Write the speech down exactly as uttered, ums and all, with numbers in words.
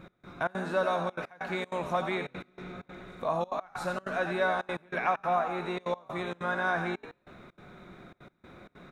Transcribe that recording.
أنزله الحكيم الخبير، فهو أحسن الأديان في العقائد وفي المناهي.